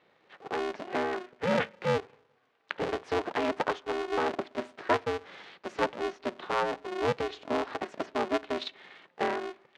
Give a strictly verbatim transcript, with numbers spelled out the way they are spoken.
Und äh, in Bezug jetzt auch schon mal auf das Treffen, das hat uns total ermutigt auch. Also es war wirklich, äh,